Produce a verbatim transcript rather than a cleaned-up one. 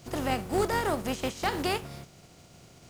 व गुदा रोग विशेषज्ञ